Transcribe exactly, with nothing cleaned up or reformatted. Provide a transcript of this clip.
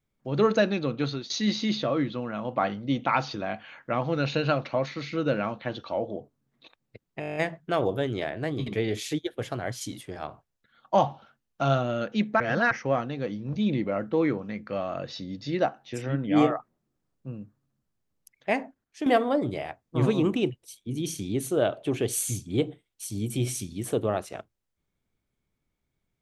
我都是在那种就是淅淅小雨中，然后把营地搭起来，然后呢身上潮湿湿的，然后开始烤火。哎，那我问你，那你嗯，这湿衣服上哪儿洗去啊？哦，呃，一般人来说啊，那个营地里边儿都有那个洗衣机的。其实你要是，洗衣机。嗯哎，顺便问你，你说营嗯嗯，地的洗衣机洗一次就是洗洗衣机洗一次多少钱？